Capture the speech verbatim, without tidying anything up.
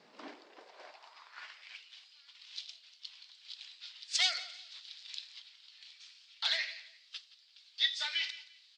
Feu! Allez! Quitte sa vie!